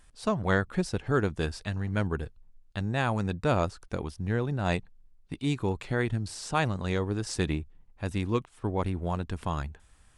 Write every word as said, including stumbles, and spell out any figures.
Somewhere Chris had heard of this and remembered it, and now in the dusk that was nearly night, the eagle carried him silently over the city as he looked for what he wanted to find.